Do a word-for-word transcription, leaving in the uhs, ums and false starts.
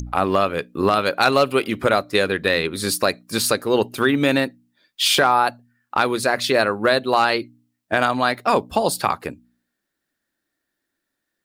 I love it. Love it. I loved what you put out the other day. It was just like, just like a little three minute shot. I was actually at a red light and I'm like, oh, Paul's talking.